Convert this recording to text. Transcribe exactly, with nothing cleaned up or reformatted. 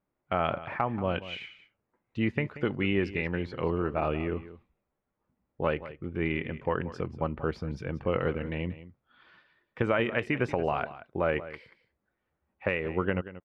Uh, how much do you think that we as gamers overvalue like the importance of one person's input or their name? Because I, I see this a lot. Like, hey, we're gonna